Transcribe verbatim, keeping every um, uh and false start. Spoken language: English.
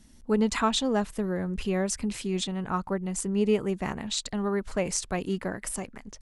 When Natasha left the room, Pierre's confusion and awkwardness immediately vanished and were replaced by eager excitement.